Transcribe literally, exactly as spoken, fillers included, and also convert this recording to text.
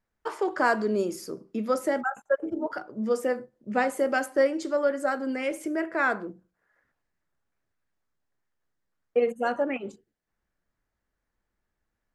Tá focado nisso, e você é bastante voca você vai ser bastante valorizado nesse mercado. Exatamente.